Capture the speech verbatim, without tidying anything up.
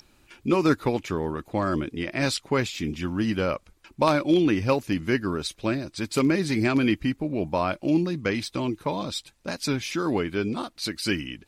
Know their cultural requirement. You ask questions. You read up. Buy only healthy, vigorous plants. It's amazing how many people will buy only based on cost. That's a sure way to not succeed.